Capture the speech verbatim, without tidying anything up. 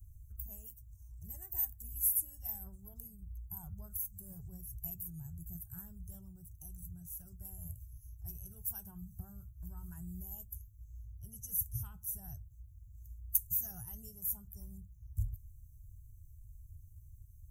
cake. And then I got these two that are really uh, works good with eczema because I'm dealing with eczema so bad. Like, it looks like I'm burnt around my neck and it just pops up. So I needed something